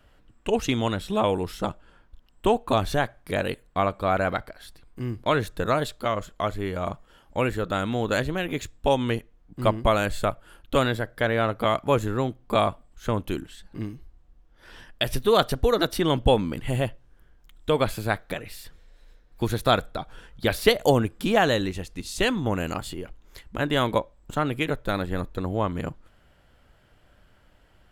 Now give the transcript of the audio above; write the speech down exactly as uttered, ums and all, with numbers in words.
tosi monessa laulussa toka säkkäri alkaa räväkästi. Mm. Oli sitten raiskausasiaa, olisi jotain muuta. Esimerkiksi Pommi-kappaleessa mm. toinen säkkäri alkaa, voisin runkkaa, se on tylsä. Mm. Että sä tuot, sä pudotat silloin pommin, hehe, tokassa säkkärissä, kun se starttaa. Ja se on kielellisesti semmonen asia. Mä en tiedä, onko Sanni kirjoittajana siihen ottanut huomioon.